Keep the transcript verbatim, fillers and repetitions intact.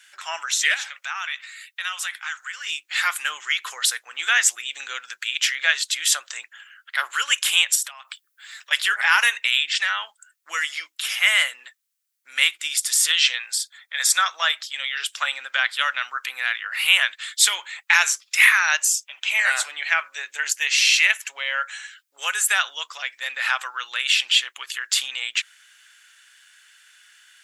conversation yeah. about it. And I was like, I really have no recourse. Like, when you guys leave and go to the beach or you guys do something, like, I really can't stop you. Like, you're right. at an age now where you can make these decisions, and it's not like, you know, you're just playing in the backyard and I'm ripping it out of your hand. So as dads and parents, yeah. when you have the, there's this shift where, what does that look like then to have a relationship with your teenage